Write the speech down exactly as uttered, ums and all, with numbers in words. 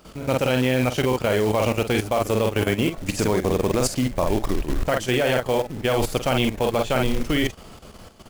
na terenie naszego kraju. Uważam, że to jest bardzo dobry wynik. Wicewojewoda podlaski Paweł Krutul. Także ja jako białostoczanin, podlasianin czuję